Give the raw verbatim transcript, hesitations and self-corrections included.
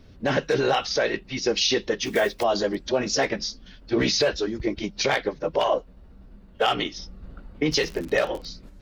not the lopsided piece of shit that you guys pause every twenty seconds to reset so you can keep track of the ball. Dummies. Pinches pendejos.